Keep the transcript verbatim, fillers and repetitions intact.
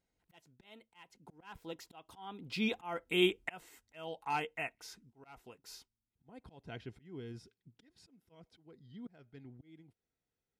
That's Ben at Graflix dot com, G R A F L I X, Graflix. My call to action for you is give some thought to what you have been waiting for.